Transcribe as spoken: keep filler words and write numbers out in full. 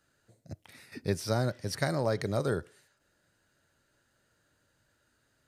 It's, it's kind of like another